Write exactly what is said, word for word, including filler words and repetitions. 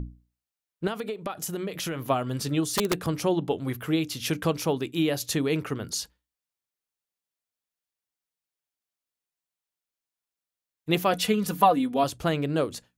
Navigate back to the mixer environment and you'll see the controller button we've created should control the E S two increments. And if I change the value whilst playing a note,